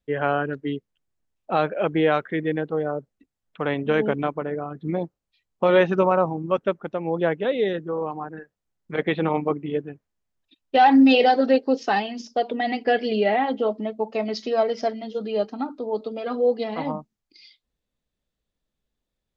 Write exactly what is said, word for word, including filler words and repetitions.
कि यार अभी आ, अभी आखिरी दिन है तो यार थोड़ा एंजॉय हम्म। करना पड़ेगा आज में। और वैसे तुम्हारा होमवर्क सब खत्म हो गया क्या, ये जो हमारे वेकेशन होमवर्क दिए थे? यार मेरा तो देखो साइंस का तो मैंने कर लिया है, जो अपने को केमिस्ट्री वाले सर ने जो दिया था ना, तो वो तो मेरा हो गया हाँ है। हाँ।